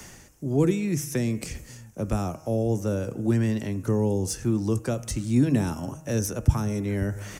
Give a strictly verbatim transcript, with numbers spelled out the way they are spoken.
What do you think about all the women and girls who look up to you now as a pioneer